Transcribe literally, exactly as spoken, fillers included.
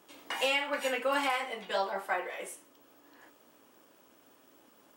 And we're going to go ahead and build our fried rice.